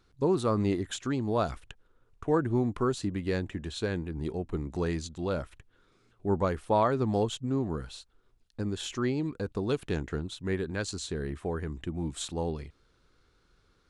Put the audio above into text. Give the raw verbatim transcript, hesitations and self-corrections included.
those on the extreme left, toward whom Percy began to descend in the open glazed lift, were by far the most numerous, and the stream at the lift entrance made it necessary for him to move slowly.